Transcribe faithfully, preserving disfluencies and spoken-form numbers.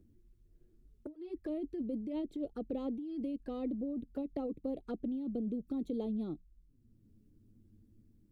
उ'नें करत विद्या च अपराधियें दे कार्डबोर्ड कटआउट पर अपनियां बंदूकां चलाइयां।